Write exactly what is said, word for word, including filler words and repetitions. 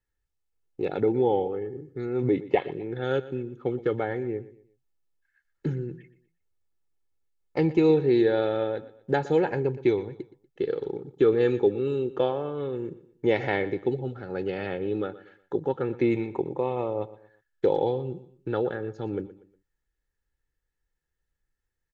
Dạ đúng rồi, nó bị chặn hết, không cho bán gì. Ăn trưa thì ờ, đa số là ăn trong trường á chị. Kiểu trường em cũng có nhà hàng thì cũng không hẳn là nhà hàng, nhưng mà cũng có căng tin, cũng có chỗ nấu ăn, xong mình